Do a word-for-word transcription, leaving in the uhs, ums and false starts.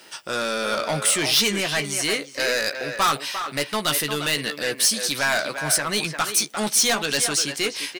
Euh, anxieux généralisé, euh, on parle maintenant d'un phénomène euh, psy qui va concerner une partie entière de la société,